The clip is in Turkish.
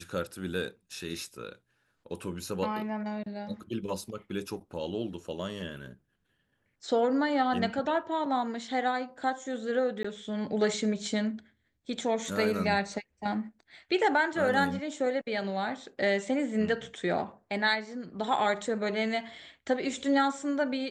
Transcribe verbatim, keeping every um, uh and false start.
kartı bile şey işte otobüse ba Aynen öyle. akbil basmak bile çok pahalı oldu falan yani. Sorma ya, ne Yeni, kadar pahalanmış. Her ay kaç yüz lira ödüyorsun ulaşım için. Hiç hoş değil aynen gerçekten. Bir de bence aynen. öğrenciliğin şöyle bir yanı var. Ee, seni Hı. zinde tutuyor. Enerjin daha artıyor böyle. Yani, tabii iş dünyasında bir